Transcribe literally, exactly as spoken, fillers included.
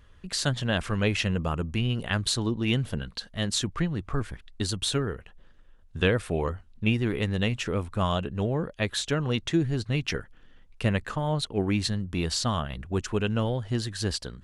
Such an affirmation about a being absolutely infinite and supremely perfect is absurd. Therefore, neither in the nature of God nor externally to his nature can a cause or reason be assigned which would annul his existence.